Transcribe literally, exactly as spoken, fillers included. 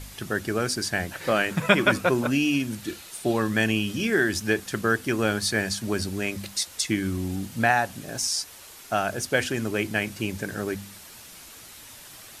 tuberculosis, Hank, but it was believed for many years that tuberculosis was linked to madness, uh, especially in the late nineteenth and early